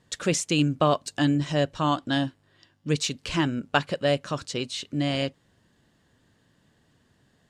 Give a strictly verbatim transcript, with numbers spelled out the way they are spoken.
Christine Bott and her partner Richard Kemp back at their cottage near